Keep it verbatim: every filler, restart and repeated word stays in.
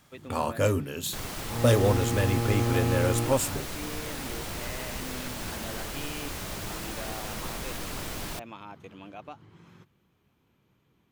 park owners, they want as many people in there as possible.